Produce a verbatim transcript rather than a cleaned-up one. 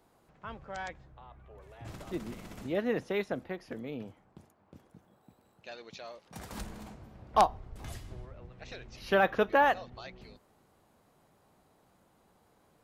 I'm cracked. Dude, you guys need to save some picks for me. Gather watch out. Oh. I should I clip that? That was my kill.